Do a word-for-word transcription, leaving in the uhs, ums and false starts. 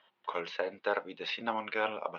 Call center, vide Cinnamon Girl